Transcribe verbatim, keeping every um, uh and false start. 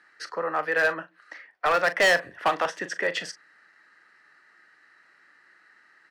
s koronavirem, ale také fantastické české